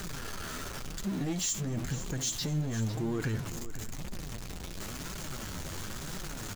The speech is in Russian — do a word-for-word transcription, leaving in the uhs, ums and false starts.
Личные предпочтения горе.